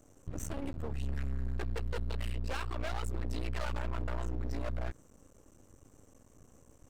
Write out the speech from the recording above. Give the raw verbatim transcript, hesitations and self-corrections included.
O sangue puxa. Já arrumei umas mudinhas que ela vai mandar umas mudinhas pra